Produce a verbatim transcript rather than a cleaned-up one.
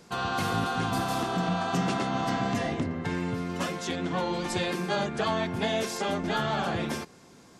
Punching holes in the darkness of night.